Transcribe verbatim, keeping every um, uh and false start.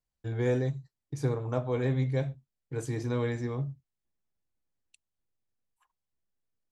el Vélez, y se formó una polémica, pero sigue siendo buenísimo.